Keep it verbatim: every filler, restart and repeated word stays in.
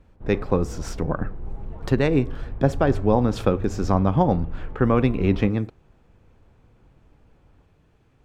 they closed the store. Today, Best Buy's wellness focus is on the home, promoting aging and